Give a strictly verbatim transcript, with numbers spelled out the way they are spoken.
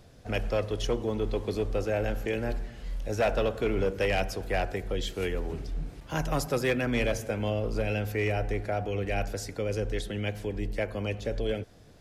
Megtartott sok gondot okozott az ellenfélnek, ezáltal a körülötte játszók játéka is följavult. Hát azt azért nem éreztem az ellenfél játékából, hogy átveszik a vezetést, vagy megfordítják a meccset. Olyan